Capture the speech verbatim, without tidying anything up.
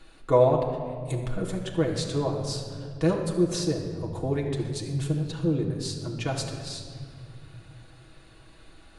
God, in perfect grace to us, dealt with sin according to his infinite holiness and justice.